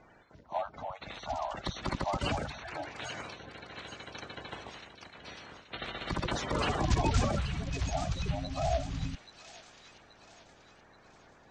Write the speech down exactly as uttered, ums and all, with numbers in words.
Hardpoint is ours. Hardpoint is ours.